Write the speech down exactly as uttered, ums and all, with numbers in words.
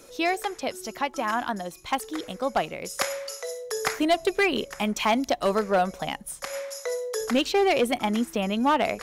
Here are some tips to cut down on those pesky ankle biters. Clean up debris and tend to overgrown plants. Make sure there isn't any standing water.